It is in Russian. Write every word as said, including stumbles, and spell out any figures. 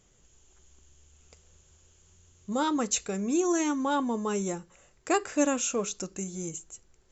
мамочка милая мама моя как хорошо что ты есть